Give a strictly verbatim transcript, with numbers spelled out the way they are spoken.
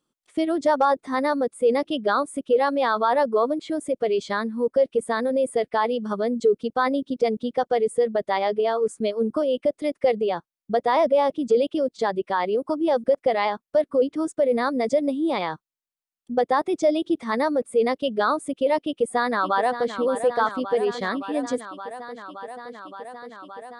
फिरोजाबाद थाना मत्सेना के गांव सिकेरा में आवारा गौवंशों से परेशान होकर किसानों ने सरकारी भवन, जो कि पानी की टंकी का परिसर बताया गया, उसमें उनको एकत्रित कर दिया। बताया गया कि जिले के उच्चाधिकारियों को भी अवगत कराया, पर कोई ठोस परिणाम नजर नहीं आया। बताते चले कि थाना मत्सेना के गांव सिकेरा के किसान आवारा पशुओं से काफी परेशान हैं।